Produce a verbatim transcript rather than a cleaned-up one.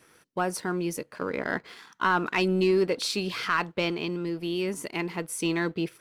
was her music career. Um, I knew that she had been in movies and had seen her before.